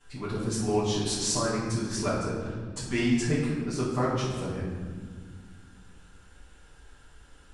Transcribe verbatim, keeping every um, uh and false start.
If you would have his lordship's signing to this letter to be taken as a voucher for him.